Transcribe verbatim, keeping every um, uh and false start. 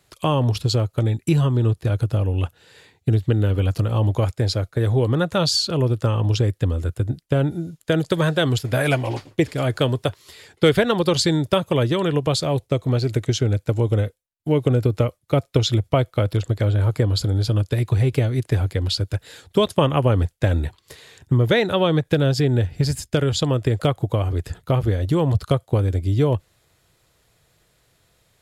aamusta saakka niin ihan minuuttiaikataululla. Ja nyt mennään vielä tuonne aamu kahteen saakka ja huomenna taas aloitetaan aamu seitsemältä. Tämä, tämä nyt on vähän tämmöistä, tämä elämä on ollut pitkä aikaa, mutta toi Fenna Motorsin Tahkolan Jouni lupasi auttaa, kun mä siltä kysyin, että voiko ne, voiko ne tuota, katsoa sille paikkaa, että jos mä käyn sen hakemassa, niin ne sanoi, että eikö he käy itse hakemassa, että tuot vaan avaimet tänne. No mä vein avaimet tänään sinne ja sitten se tarjosi saman tien kakkukahvit. Kahvia ei juo, mutta kakkua tietenkin joo.